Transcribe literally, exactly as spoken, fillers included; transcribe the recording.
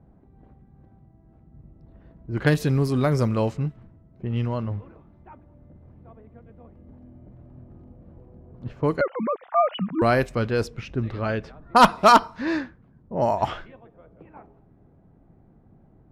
Wieso kann ich denn nur so langsam laufen? Bin in Ordnung. Ich folge Right, weil der ist bestimmt Right. Haha! Oh.